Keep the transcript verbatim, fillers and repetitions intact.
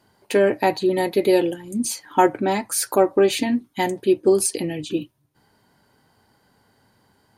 Director at United Airlines, Hartmarx Corporation and Peoples Energy.